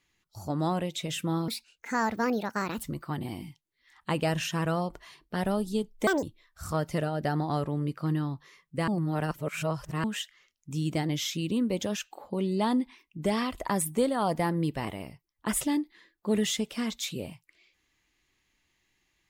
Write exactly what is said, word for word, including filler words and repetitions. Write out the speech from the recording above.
خمار چشماش کاروانی را غارت میکنه. اگر شراب برای دمی خاطر آدم آروم میکنه و دم و مرف و شاه روش، دیدن شیرین به جاش کلن درد از دل آدم میبره. اصلا گل و شکر چیه؟